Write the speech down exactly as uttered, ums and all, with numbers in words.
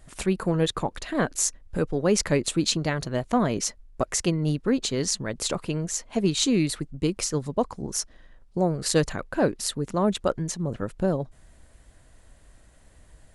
three-cornered cocked hats, purple waistcoats reaching down to their thighs, buckskin knee breeches, red stockings, heavy shoes with big silver buckles, long surtout coats with large buttons of mother-of-pearl.